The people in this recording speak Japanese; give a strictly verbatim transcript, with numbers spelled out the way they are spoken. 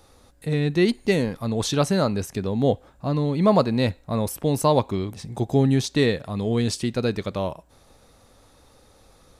えー、でいってんあのお知らせなんですけども、あの今までねあのスポンサー枠ご購入してあの応援していただいている方